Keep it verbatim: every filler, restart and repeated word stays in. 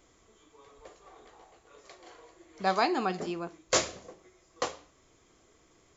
давай на мальдивы